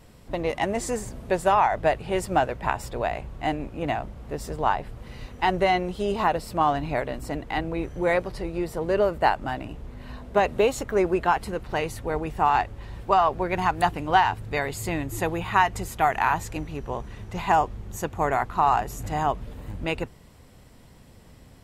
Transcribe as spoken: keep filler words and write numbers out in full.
And this is bizarre, but his mother passed away, and you know, this is life. And then he had a small inheritance, and, and we were able to use a little of that money. But basically we got to the place where we thought, well, we're going to have nothing left very soon. So we had to start asking people to help support our cause, to help make it